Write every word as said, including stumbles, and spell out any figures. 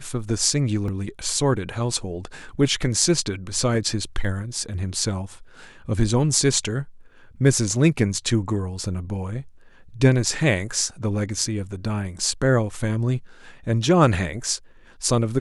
of the singularly assorted household, which consisted, besides his parents and himself, of his own sister, Missus Lincoln's two girls and a boy, Dennis Hanks, the legacy of the dying Sparrow family, and John Hanks, son of the